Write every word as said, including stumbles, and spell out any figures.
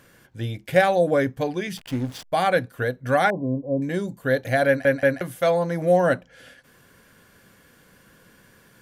The Callaway police chief spotted Critt driving and knew Critt had an, an, an felony warrant.